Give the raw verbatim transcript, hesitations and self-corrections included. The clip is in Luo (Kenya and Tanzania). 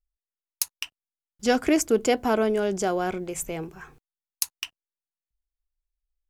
Jokristo te paro nyuol Jawar Desemba.